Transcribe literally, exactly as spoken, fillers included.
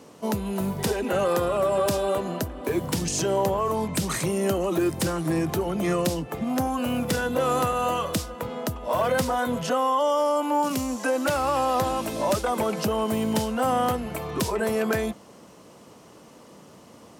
دلم به گوشه آروم تو خیال ته دنیا موندنم. آره من جا موندنم، آدم ها جا میمونن دوره می